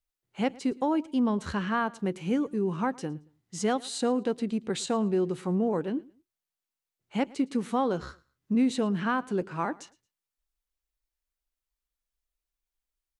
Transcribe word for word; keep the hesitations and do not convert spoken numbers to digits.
Hebt u ooit iemand gehaat met heel uw harten, zelfs zo dat u die persoon wilde vermoorden? Hebt u toevallig nu zo'n hatelijk hart?